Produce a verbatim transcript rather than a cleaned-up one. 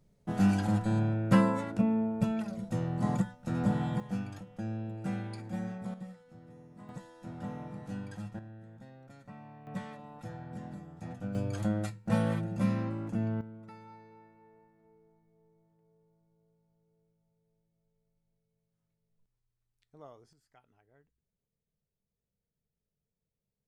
Hello, this is Scott Nygaard.